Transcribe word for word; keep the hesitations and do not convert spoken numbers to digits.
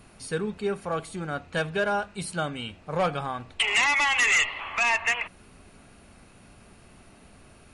سروکی فراکسیونا تفگرا اسلامی راگهاند.